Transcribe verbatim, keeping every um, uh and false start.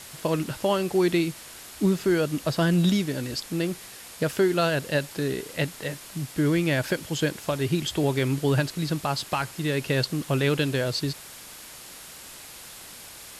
får, får en god idé, udfører den, og så er han lige ved næsten, ikke? Jeg føler, at, at, at, at Bøving er fem procent fra det helt store gennembrud. Han skal ligesom bare sparke de der i kassen og lave den der assist.